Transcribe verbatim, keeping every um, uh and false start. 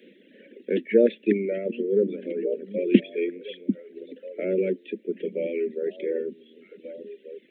adjusting knobs or whatever the hell you want to call these things. I like to put the volume right there.